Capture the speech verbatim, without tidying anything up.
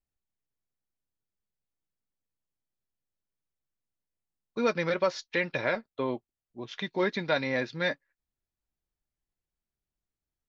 कोई बात नहीं, मेरे पास टेंट है तो उसकी कोई चिंता नहीं है इसमें।